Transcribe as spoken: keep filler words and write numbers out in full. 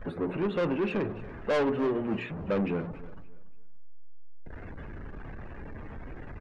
oturuyor, sadece şey, daha ucuz olduğu için bence.